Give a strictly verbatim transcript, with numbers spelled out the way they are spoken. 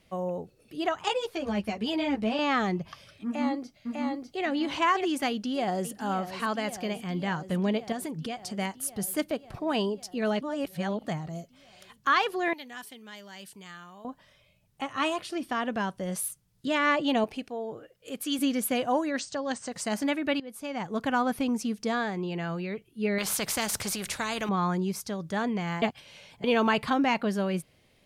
you know, anything like that, being in a band. Mm-hmm, and, mm-hmm. and you know, you have these ideas of how that's going to end up. And when it doesn't get to that specific point, you're like, well, you failed at it. I've learned enough in my life now. And I actually thought about this. Yeah, you know, people, it's easy to say, oh, you're still a success. And everybody would say that. Look at all the things you've done. You know, you're you're a success because you've tried them all and you've still done that. And, you know, my comeback was always,